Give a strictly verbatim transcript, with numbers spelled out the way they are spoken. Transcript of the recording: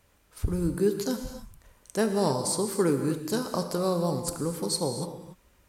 Flugute. Det var så flugute at det var vanskelig å få sove.